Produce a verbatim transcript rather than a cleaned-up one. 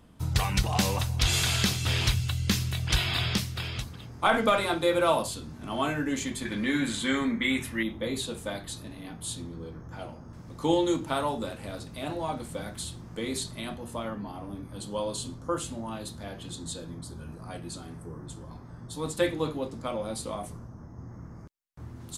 Hi everybody, I'm David Ellison, and I want to introduce you to the new Zoom B three Bass Effects and Amp Simulator pedal. A cool new pedal that has analog effects, bass amplifier modeling, as well as some personalized patches and settings that I designed for it as well. So let's take a look at what the pedal has to offer.